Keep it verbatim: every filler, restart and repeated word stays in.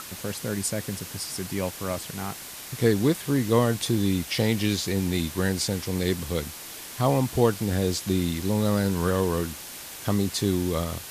the first thirty seconds if this is a deal for us or not. Okay, with regard to the changes in the Grand Central neighborhood, how important has the Long Island Railroad coming to uh,